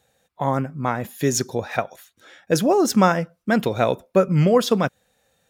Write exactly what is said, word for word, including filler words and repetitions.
on my physical health, as well as my mental health, but more so my